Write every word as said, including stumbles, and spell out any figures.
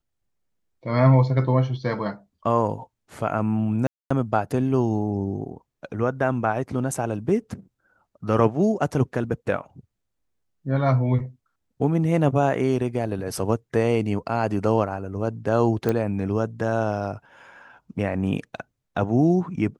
تمام، هو سكت وماشي وسابه يعني. اه، فقام ناس قامت بعتله، الواد ده قام باعت له ناس على البيت، ضربوه قتلوا الكلب بتاعه. يا لهوي. ومن هنا بقى ايه، رجع للعصابات تاني وقعد يدور على الواد ده، وطلع ان الواد ده يعني ابوه